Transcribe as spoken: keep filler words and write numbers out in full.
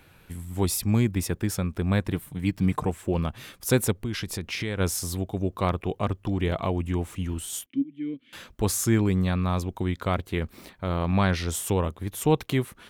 вісім-десять сантиметрів від мікрофона. Все це пишеться через звукову карту Arturia AudioFuse Studio. Посилення на звуковій карті майже сорок відсотків.